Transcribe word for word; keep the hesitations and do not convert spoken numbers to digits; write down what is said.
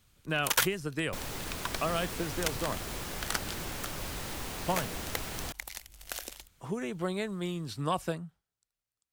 Now, here's the deal. All right, Fizdale's gone. Fine. Who they bring in means nothing.